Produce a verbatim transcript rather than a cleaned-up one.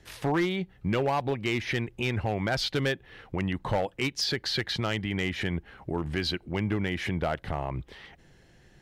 Free, no obligation, in-home estimate when you call eight six six, ninety nation or visit window nation dot com.